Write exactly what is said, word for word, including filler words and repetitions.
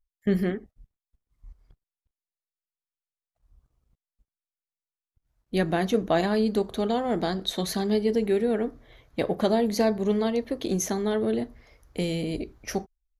Hı hı. Ya bence bayağı iyi doktorlar var. Ben sosyal medyada görüyorum. Ya o kadar güzel burunlar yapıyor ki insanlar böyle e, çok